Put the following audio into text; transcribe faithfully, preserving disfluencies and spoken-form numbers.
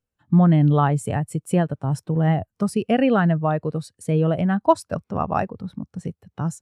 monenlaisia, että sitten sieltä taas tulee tosi erilainen vaikutus. Se ei ole enää kosteuttava vaikutus, mutta sitten taas